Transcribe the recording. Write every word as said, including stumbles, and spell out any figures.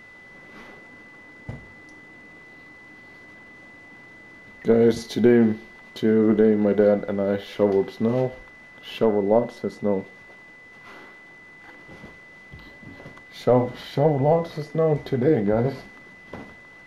Guys, today, today my dad and I shoveled snow, shoveled lots of snow. Shovel, shovel lots of snow today, guys.